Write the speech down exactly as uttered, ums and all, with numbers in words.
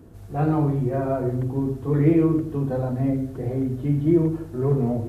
La noia ha vingut, Oliu, tota la nit, ell xixiu, l'honor.